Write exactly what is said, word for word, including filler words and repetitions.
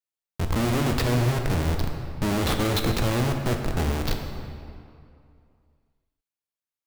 When the turn happened, you must waste the time at that point.